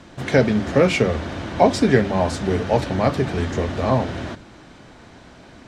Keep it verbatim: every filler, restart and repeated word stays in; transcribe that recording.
Cabin pressure, oxygen mask will automatically drop down.